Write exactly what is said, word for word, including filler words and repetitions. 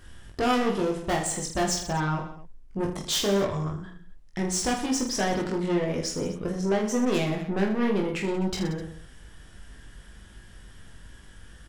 Dolly gave Bess his best bow, with the chill on, and Stuffy subsided luxuriously, with his legs in the air, murmuring in a dreamy tone.